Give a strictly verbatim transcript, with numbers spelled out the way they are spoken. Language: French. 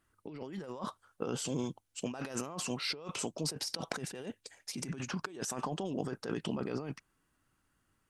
aujourd'hui d'avoir euh, son, son magasin, son shop, son concept store préféré, ce qui n'était pas du tout le cas il y a cinquante ans où en fait tu avais ton magasin et puis